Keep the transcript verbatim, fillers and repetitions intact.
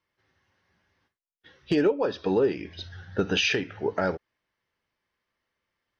He had always believed that the sheep were able